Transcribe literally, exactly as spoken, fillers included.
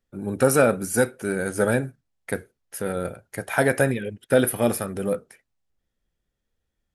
المنتزه بالذات زمان كانت كانت حاجة تانية مختلفة خالص عن دلوقتي.